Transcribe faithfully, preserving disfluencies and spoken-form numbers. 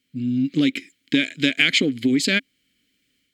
like the the actual voice act